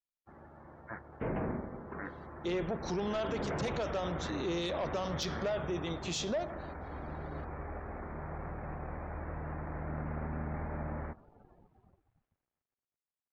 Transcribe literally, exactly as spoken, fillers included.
E, bu kurumlardaki tek adam e, adamcıklar dediğim kişiler